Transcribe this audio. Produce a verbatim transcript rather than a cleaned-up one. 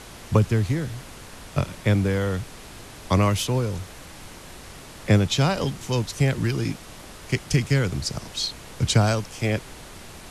but they're here, uh, and they're on our soil. And a child, folks, can't really c- take care of themselves. A child can't